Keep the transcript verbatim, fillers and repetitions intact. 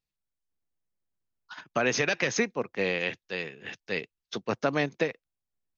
Pareciera que sí, porque este, este, supuestamente